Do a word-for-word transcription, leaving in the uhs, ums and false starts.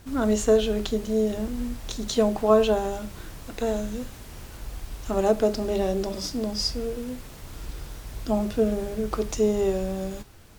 un message qui dit, qui, qui encourage à, à pas, à, voilà, pas tomber là, dans, dans ce, dans un peu le côté. Euh,